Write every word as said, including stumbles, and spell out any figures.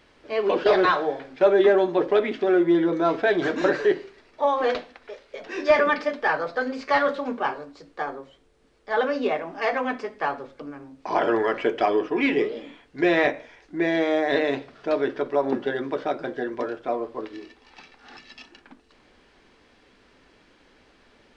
E vuoi naun. Sabe ieri un po' previsto le video mi afegna per. Oh, eram accettados, están discaros un par accettados. Ela vieron, eram accettados tamén. Ah, eram accettados unide. Me me sabe sta plamo un tempo sacan tempo restauro por aquí.